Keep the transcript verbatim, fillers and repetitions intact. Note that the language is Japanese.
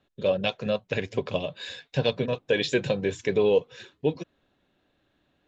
がなくなったりとか、高くなったりしてたんですけど、僕